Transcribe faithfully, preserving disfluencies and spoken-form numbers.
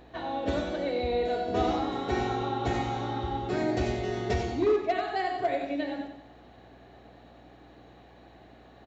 You got that breaking up.